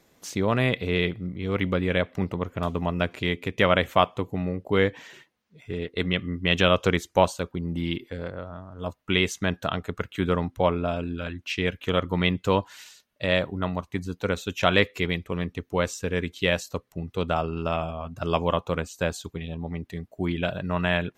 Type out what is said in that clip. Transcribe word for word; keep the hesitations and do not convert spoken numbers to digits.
E io ribadirei, appunto, perché è una domanda che, che ti avrei fatto comunque e, e mi, mi hai già dato risposta, quindi eh, l'outplacement, anche per chiudere un po' il, il, il cerchio, l'argomento, è un ammortizzatore sociale che eventualmente può essere richiesto appunto dal, dal lavoratore stesso, quindi nel momento in cui la, non è